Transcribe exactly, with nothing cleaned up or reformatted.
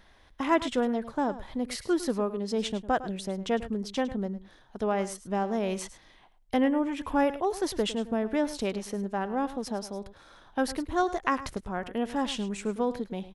I had to join their club, an exclusive organization of butlers and gentlemen's gentlemen, otherwise valets, and in order to quiet all suspicion of my real status in the Van Raffles household, I was compelled to act the part in a fashion which revolted me.